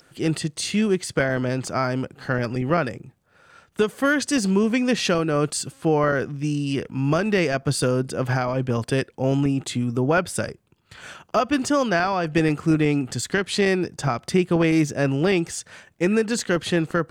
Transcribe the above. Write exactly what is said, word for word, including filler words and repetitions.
into two experiments I'm currently running. The first is moving the show notes for the Monday episodes of How I Built It only to the website. Up until now, I've been including description, top takeaways, and links in the description for